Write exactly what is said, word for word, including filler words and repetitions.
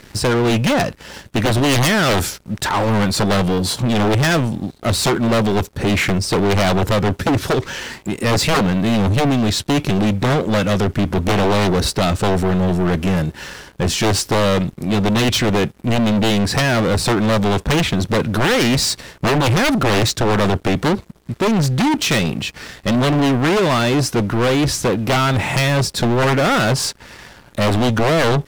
necessarily get, because we have tolerance levels. You know, we have a certain level of patience that we have with other people as human. You know, humanly speaking, we don't let other people get away with stuff over and over again. It's just uh, you know, the nature that human beings have a certain level of patience. But grace, when we have grace toward other people, things do change. And when we realize the grace that God has toward us, as we grow,